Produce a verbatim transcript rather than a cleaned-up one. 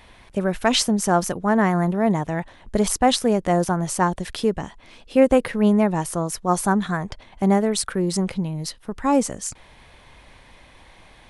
They refresh themselves at one island or another, but especially at those on the south of Cuba. Here they careen their vessels, while some hunt, and others cruise in canoes for prizes.